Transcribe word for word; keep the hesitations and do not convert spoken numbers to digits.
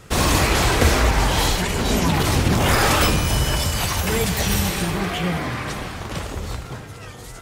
Red team double kill.